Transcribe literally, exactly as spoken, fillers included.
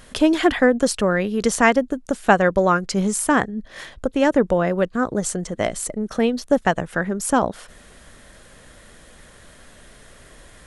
King had heard the story. He decided that the feather belonged to his son, but the other boy would not listen to this and claimed the feather for himself.